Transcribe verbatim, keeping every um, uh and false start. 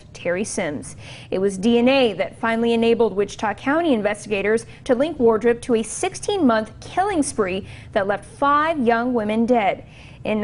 Terry Sims. It was D N A that finally enabled Wichita County investigators to link Wardrop to a sixteen month killing spree that left five young women dead. In